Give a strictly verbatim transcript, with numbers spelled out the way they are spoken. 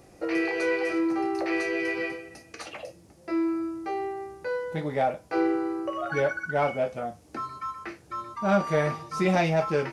I think we got it. Yep, got it that time. Okay, see how you have to